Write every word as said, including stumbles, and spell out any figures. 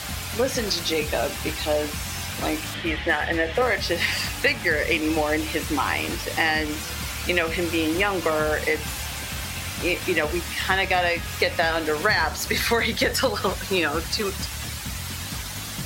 listen to Jacob because, like, he's not an authoritative figure anymore in his mind. And, you know, him being younger, it's, you know, we kind of got to get that under wraps before he gets a little, you know, too